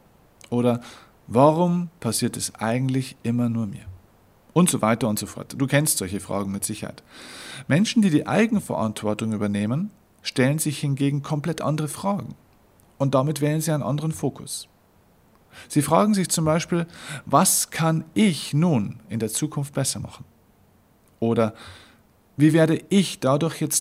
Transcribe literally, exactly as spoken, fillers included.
Oder warum passiert es eigentlich immer nur mir? Und so weiter und so fort. Du kennst solche Fragen mit Sicherheit. Menschen, die die Eigenverantwortung übernehmen, stellen sich hingegen komplett andere Fragen. Und damit wählen sie einen anderen Fokus. Sie fragen sich zum Beispiel, was kann ich nun in der Zukunft besser machen? Oder wie werde ich dadurch jetzt